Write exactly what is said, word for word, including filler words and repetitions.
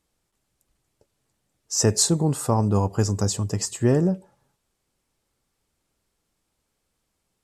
Cette seconde forme de représentation textuelle